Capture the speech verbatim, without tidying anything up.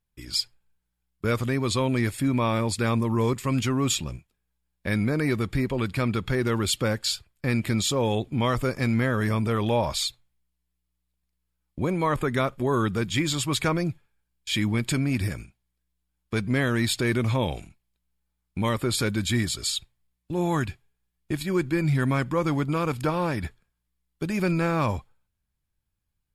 Bethany was only a few miles down the road from Jerusalem, and many of the people had come to pay their respects and console Martha and Mary on their loss. When Martha got word that Jesus was coming, she went to meet him, but Mary stayed at home. Martha said to Jesus, "Lord, if you had been here, my brother would not have died. But even now,